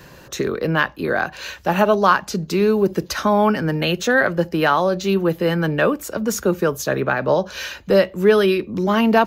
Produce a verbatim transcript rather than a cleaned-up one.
to in that era. That had a lot to do with the tone and the nature of the theology within the notes of the Scofield Study Bible that really lined up